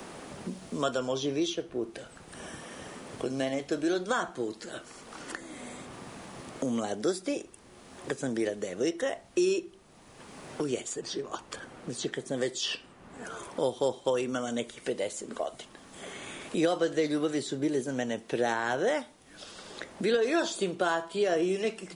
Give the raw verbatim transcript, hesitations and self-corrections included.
mada može više puta. Kod mene je to bilo dva puta. U mladosti, kad sam bila devojka, i u jesen života. Znači kad sam već ohoho imala nekih pedeset godina. I oba dve ljubavi su bile za mene prave. Bilo je još simpatija i nekih